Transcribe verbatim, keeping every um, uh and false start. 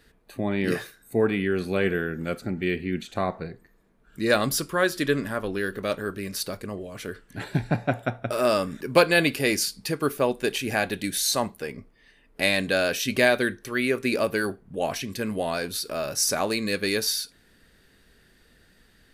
twenty or forty years later, and that's going to be a huge topic. Yeah, I'm surprised he didn't have a lyric about her being stuck in a washer. um, but in any case, Tipper felt that she had to do something. And uh, she gathered three of the other Washington wives, uh, Sally Nivius,